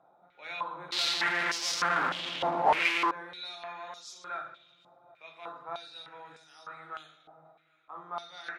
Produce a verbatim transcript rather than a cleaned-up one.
ويغفر لكم ومن يطع الله ورسوله فقد فاز فوزا عظيما. أما بعد